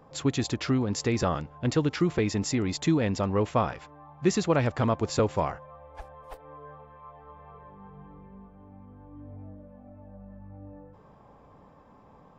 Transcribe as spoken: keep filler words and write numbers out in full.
switches to true and stays on, until the true phase in series two ends on row five. This is what I have come up with so far.